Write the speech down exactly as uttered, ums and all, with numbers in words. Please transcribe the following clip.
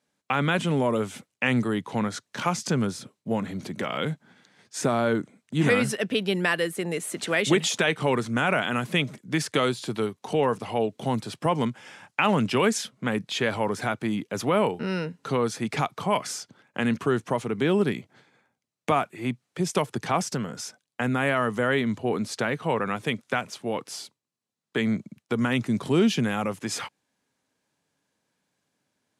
I imagine a lot of angry Qantas customers want him to go. So, you know. Whose opinion matters in this situation? Which stakeholders matter? And I think this goes to the core of the whole Qantas problem. Alan Joyce made shareholders happy as well because mm. he cut costs and improved profitability. But he pissed off the customers, and they are a very important stakeholder. And I think that's what's been the main conclusion out of this